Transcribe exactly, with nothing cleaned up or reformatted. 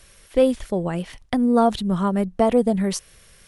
faithful wife and loved Muhammad better than herself.